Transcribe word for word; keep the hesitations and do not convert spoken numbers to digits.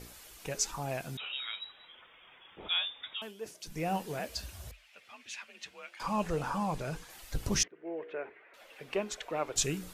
gets higher and I lift the outlet, the pump is having to work harder and harder to push the water against gravity